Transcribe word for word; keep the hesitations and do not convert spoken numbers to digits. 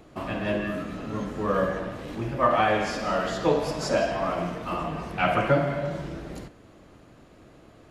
And then we're, we're, we have our eyes, our scopes set on um, Africa.